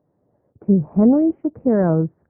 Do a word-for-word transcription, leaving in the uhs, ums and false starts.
to Henry Shapiro's